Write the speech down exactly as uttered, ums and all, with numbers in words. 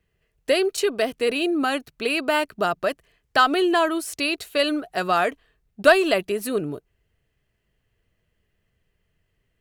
تٔمۍ چھِ بہترین مرد پلے بیک باپتھ Tamil Nadu state film award دۄیہِ لٹہِ زیوٗنمُت۔